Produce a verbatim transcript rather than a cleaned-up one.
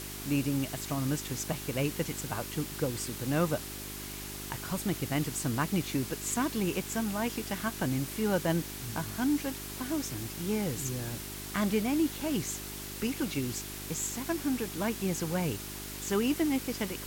leading astronomers to speculate that it's about to go supernova. A cosmic event of some magnitude, but sadly it's unlikely to happen in fewer than a hundred thousand years. Yeah. And in any case, Betelgeuse is seven hundred light years away, so even if it had